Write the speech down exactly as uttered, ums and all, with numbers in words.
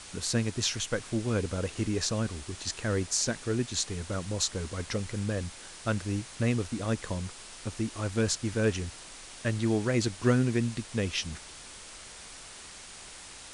of saying a disrespectful word about a hideous idol which is carried sacrilegiously about Moscow by drunken men under the name of the icon of the Iversky Virgin, and you will raise a groan of indignation.